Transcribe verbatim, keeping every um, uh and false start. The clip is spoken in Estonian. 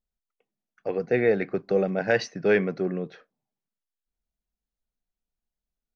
Aga tegelikult oleme hästi toime tulnud.